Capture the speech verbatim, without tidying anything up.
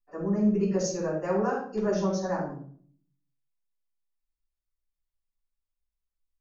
amb una imbricació de teula i rajol ceràmic.